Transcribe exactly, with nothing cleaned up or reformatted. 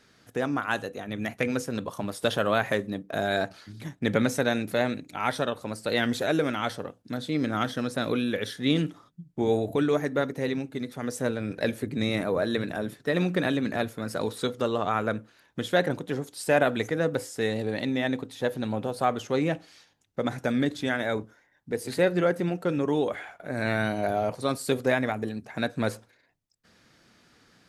تجمع عدد، يعني بنحتاج مثلا نبقى خمستاشر واحد، نبقى نبقى مثلا فاهم عشرة ل خمستاشر، يعني مش اقل من عشرة، ماشي، من عشرة مثلا اقول عشرين، وكل واحد بقى بيتهيألي ممكن يدفع مثلا ألف جنيه او اقل من ألف، بيتهيألي ممكن اقل من ألف مثلا، او الصيف ده الله اعلم. مش فاكر، انا كنت شفت السعر قبل كده، بس بما اني يعني كنت شايف ان الموضوع صعب شوية فما اهتمتش يعني قوي. بس شايف دلوقتي ممكن نروح، آه خصوصا الصيف ده يعني بعد الامتحانات مثلا.